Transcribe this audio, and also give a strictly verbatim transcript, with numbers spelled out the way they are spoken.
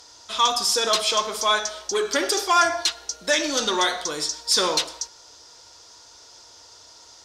how to set up Shopify with Printify, then you're in the right place. So